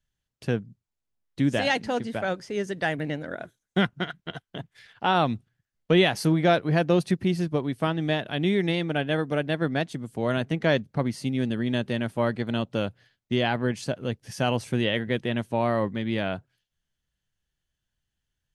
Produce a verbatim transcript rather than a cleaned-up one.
to do that. See, I told you, back. folks, he is a diamond in the rough. um, but yeah, so we got we had those two pieces, but we finally met. I knew your name, and I never, but I'd never met you before, and I think I'd probably seen you in the arena at the N F R, giving out the the average like the saddles for the aggregate at the N F R, or maybe a